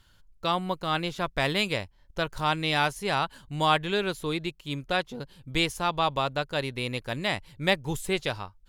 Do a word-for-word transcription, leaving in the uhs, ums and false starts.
कम्म मकाने शा पैह्‌लें गै तरखानै आसेआ माड्यूलर रसोई दी कीमता च बेस्हाबा बाद्धा करी देने कन्नै में गुस्से च हा।